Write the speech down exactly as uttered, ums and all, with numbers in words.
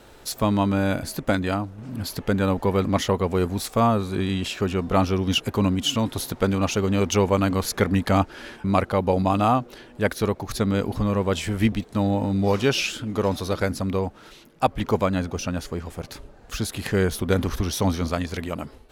Mamy stypendia, stypendia naukowe marszałka województwa. Jeśli chodzi o branżę również ekonomiczną, to stypendium naszego nieodżałowanego skarbnika Marka Baumana. Jak co roku chcemy uhonorować wybitną młodzież. Gorąco zachęcam do aplikowania i zgłaszania swoich ofert. Wszystkich studentów, którzy są związani z regionem.